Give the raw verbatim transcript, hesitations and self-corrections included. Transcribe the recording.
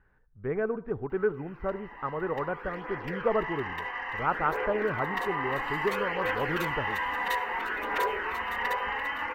বেঙ্গালুরুতে হোটেলের room service আমাদের অর্ডারটা আনতে দিন কভার করে দিল, রাত আটটায় এনে হাজির করলো, আর সেই জন্য আমার বধে দিনটা হয়েছে।